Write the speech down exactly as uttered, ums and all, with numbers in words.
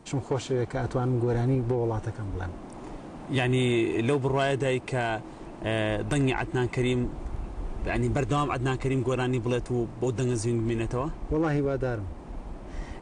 شم خوش كأتوان جوراني بولاتك كملان يعني لو بالرواية دايك ضني عدنان كريم يعني بردوام عدنان كريم جوراني بلاتو بودن زين منتوا والله بادارم